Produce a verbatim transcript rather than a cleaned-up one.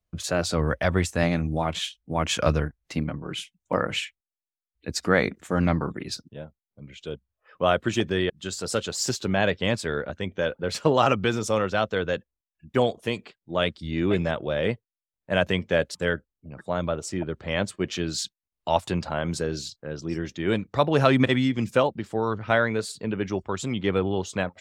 obsess over everything and watch watch other team members flourish. It's great for a number of reasons. Yeah, understood. Well, I appreciate the just a, such a systematic answer. I think that there's a lot of business owners out there that don't think like you in that way. And I think that they're you know, flying by the seat of their pants, which is oftentimes as as leaders do, and probably how you maybe even felt before hiring this individual person. You gave a little snap